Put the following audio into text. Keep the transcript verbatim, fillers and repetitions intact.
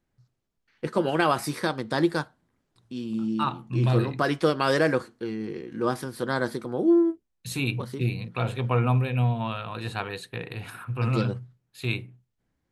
Es como una vasija metálica y, Ah, y con un vale. palito de madera lo, eh, lo hacen sonar así como uh, o Sí, así. sí, claro, es que por el nombre no, ya sabes que... pero no- Entiendo. sí.